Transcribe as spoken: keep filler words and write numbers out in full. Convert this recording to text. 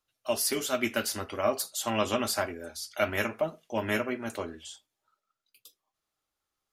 Els seus hàbitats naturals són les zones àrides, amb herba o amb herba i matolls.